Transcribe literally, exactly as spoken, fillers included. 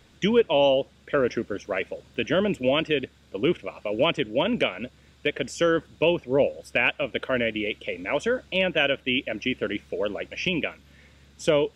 do-it-all paratroopers rifle. The Germans wanted, the Luftwaffe wanted one gun that could serve both roles, that of the Kar ninety-eight K Mauser and that of the M G thirty-four light machine gun. So